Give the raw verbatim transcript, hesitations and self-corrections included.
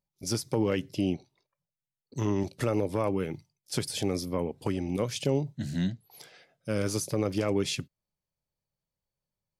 zespoły I T planowały coś, co się nazywało pojemnością, mhm. zastanawiały się,